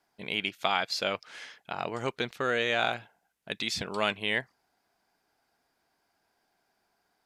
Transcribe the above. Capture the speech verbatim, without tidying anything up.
and eighty-five. So uh, we're hoping for a, uh, a decent run here.